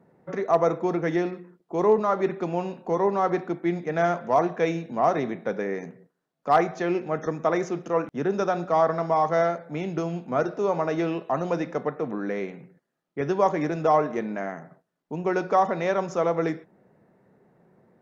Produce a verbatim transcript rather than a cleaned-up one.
பற்றி அவர் கூறுகையில், கொரோனாவிற்கு முன் கொரோனாவிற்கு பின் என வாழ்க்கை மாறிவிட்டது. காய்ச்சல் மற்றும் தலை சுற்றல் இருந்ததன் காரணமாக மீண்டும் மருத்துவமனையில் அனுமதிக்கப்பட்டு உள்ளேன். எதுவாக இருந்தால் என்ன, உங்களுக்காக நேரம் செலவழி